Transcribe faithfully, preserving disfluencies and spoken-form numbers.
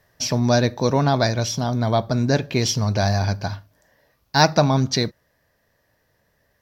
સોમવારે કોરોના વાયરસના નવા પંદર કેસ નોંધાયા હતા. આ તમામ ચેપ